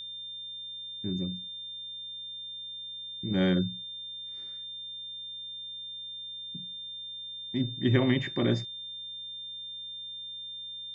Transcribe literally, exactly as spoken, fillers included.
Exato. É, e, e realmente parece